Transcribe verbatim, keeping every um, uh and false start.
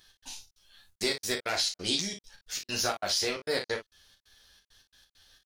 des de Brasnill fins a la Selva de Ter.